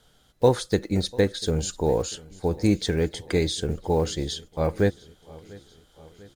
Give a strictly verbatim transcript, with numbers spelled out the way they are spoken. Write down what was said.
Ofsted inspection scores for teacher education courses are